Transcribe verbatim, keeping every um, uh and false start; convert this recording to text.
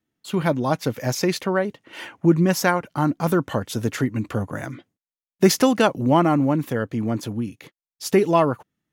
who had lots of essays to write would miss out on other parts of the treatment program. They still got one-on-one therapy once a week. State law required